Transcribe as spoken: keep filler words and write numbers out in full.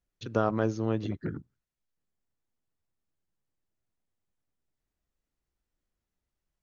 Te dar mais uma dica.